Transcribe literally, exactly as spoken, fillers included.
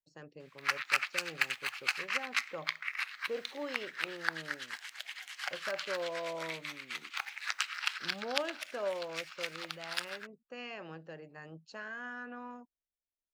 sempre in conversazione con questo progetto, per cui mh, è stato mh, molto sorridente, molto ridanciano,